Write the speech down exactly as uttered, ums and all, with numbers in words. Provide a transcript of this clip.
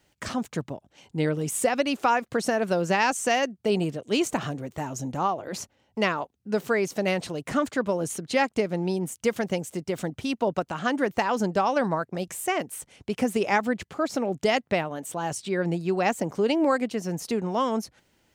comfortable. Nearly seventy-five percent of those asked said they need at least one hundred thousand dollars. Now, the phrase financially comfortable is subjective and means different things to different people, but the one hundred thousand dollars mark makes sense because the average personal debt balance last year in the U S, including mortgages and student loans,